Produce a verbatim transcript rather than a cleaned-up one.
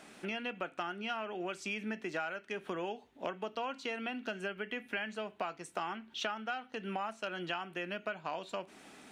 दुनिया ने बरतानिया और ओवरसीज में तिजारत के फरोग और बतौर chairman conservative friends of Pakistan शानदार खिदमात सर अंजाम देने पर हाउस ऑफ